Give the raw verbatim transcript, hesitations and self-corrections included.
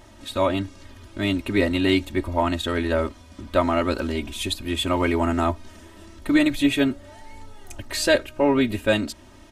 starting. I mean, it could be any league, to be quite honest. I really don't, don't matter about the league. It's just the position I really want to know. Could be any position, except probably defence.